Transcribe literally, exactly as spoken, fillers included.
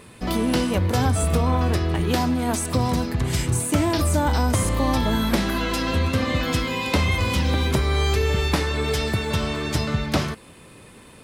Какие просторы, а я мне осколок, сердце осколок.